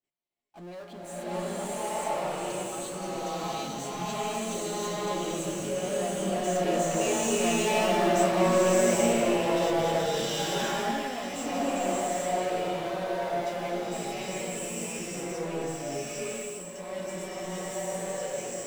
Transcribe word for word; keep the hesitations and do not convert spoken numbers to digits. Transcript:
American